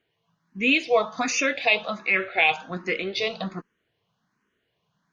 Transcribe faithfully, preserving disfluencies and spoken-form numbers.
These were pusher type of aircraft with the engine and propeller.